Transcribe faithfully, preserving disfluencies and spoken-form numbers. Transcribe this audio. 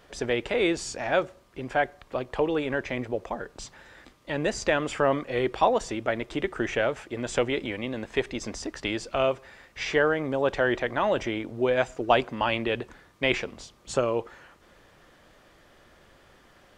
Of A Ks have, in fact, like totally interchangeable parts. And this stems from a policy by Nikita Khrushchev in the Soviet Union in the fifties and sixties of sharing military technology with like-minded nations. So